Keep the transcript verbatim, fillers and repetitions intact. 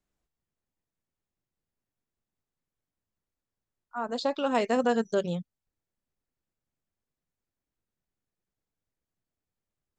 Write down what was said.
اه، ده شكله هيدغدغ الدنيا.